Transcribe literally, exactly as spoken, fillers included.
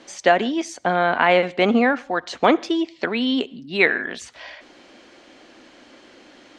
studies. Uh, I have been here for twenty-three years.